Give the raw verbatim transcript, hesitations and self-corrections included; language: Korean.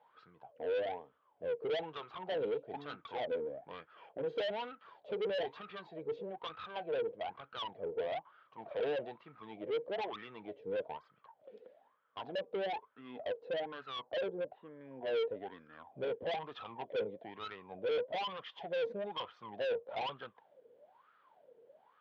있습니다. 네, 그런 점 상당히 괜찮죠. 네, 네. 홈은 최근에 챔피언스리그 십육 강 탈락이라고 좀 안타까운 결과, 좀 가라앉은 팀 분위기를 끌어올리는 게 중요할 것 같습니다. 마지막 또 이 어체함에서 떨어지는 팀과의 대결이 있네요. 네, 포항도 전북 경기도 일월에 있는데 포항 역시 최근에 승리가 없습니다. 강원전